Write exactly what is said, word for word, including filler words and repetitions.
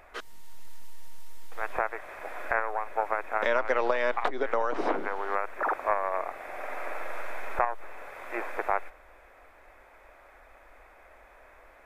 And I'm going to land to the north. Southeast departure.